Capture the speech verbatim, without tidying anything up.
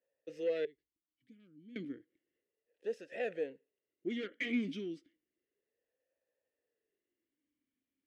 It's like, you gotta remember, this is heaven. We are angels.